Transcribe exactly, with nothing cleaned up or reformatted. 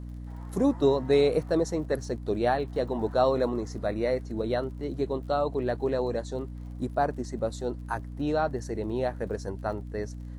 Fruto de esta mesa intersectorial que ha convocado la Municipalidad de Chiguayante y que ha contado con la colaboración y participación activa de seremías representantes